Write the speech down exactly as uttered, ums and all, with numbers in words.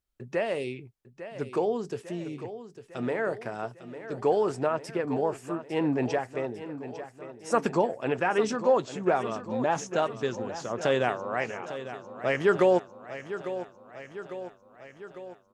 Today, the goal is to feed America. The goal is not to get more fruit in than Jack Vanden. It's not the goal. And if that is your goal, you have a messed up business. I'll tell you that right now. Like if your goal, if your goal, if your goal, if your goal.